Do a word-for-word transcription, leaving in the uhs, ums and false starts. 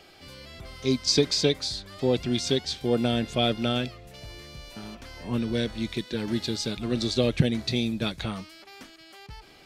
eight six six, four three six, four nine five nine. Uh, on the web, you could uh, reach us at Lorenzo's Dog Training Team dot com.